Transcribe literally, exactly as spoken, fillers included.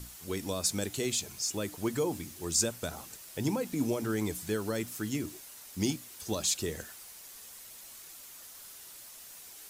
weight loss medications like Wegovy or Zepbound, and you might be wondering if they're right for you. Meet PlushCare.